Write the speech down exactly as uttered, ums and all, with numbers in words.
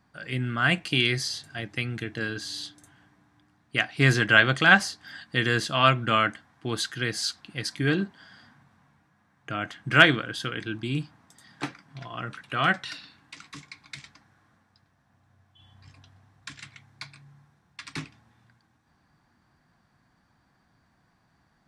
in my case, I think it is, yeah, here's a driver class. It is org.postgresql dot driver. So it'll be org dot